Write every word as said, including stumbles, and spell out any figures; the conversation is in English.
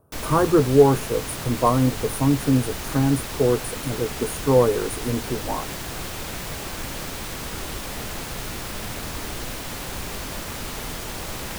Hybrid warships combined the functions of transports and of destroyers into one.